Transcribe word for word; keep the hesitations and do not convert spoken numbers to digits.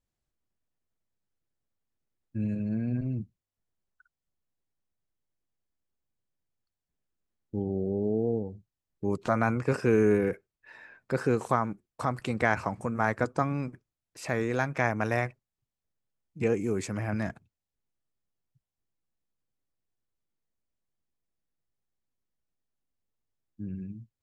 อืมโหโหตอนนั้นก็คือก็คือความความเก่งกาจของคุณไม้ก็ต้องใช้ร่างกายมาแลกเยอะอยู่ใช่ไหมครับเนี่ยอืม